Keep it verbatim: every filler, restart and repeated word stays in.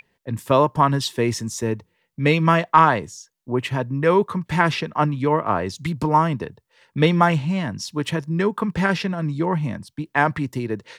and fell upon his face and said, May my eyes, which had no compassion on your eyes, be blinded. May my hands, which had no compassion on your hands, be amputated.